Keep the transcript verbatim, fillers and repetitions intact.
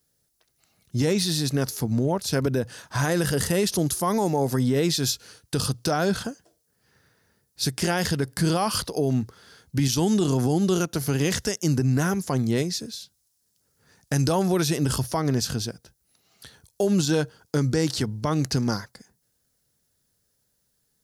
Jezus is net vermoord. Ze hebben de Heilige Geest ontvangen om over Jezus te getuigen. Ze krijgen de kracht om bijzondere wonderen te verrichten in de naam van Jezus. En dan worden ze in de gevangenis gezet. Om ze een beetje bang te maken.